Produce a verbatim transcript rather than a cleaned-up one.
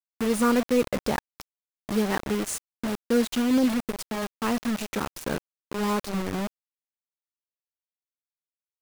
He was not a great adept, yet at least, like those gentlemen who could swallow five hundred drops of laudanum,